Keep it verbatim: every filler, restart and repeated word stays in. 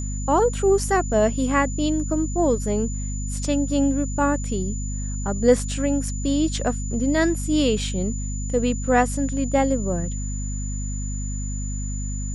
All through supper he had been composing stinking repartee, a blistering speech of denunciation to be presently delivered.